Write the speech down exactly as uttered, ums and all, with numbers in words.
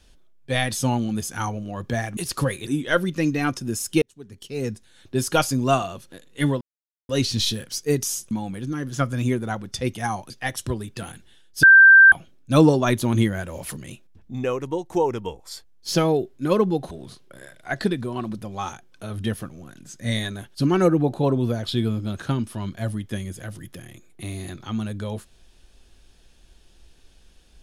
bad song on this album or bad. It's great. Everything down to the skits with the kids discussing love in relationships. It's a moment. It's not even something here that I would take out. It's expertly done. So no low lights on here at all for me. Notable quotables. So notable quotes. I could have gone with a lot of different ones. And so my notable quotables actually going to come from Everything is Everything. And I'm going to go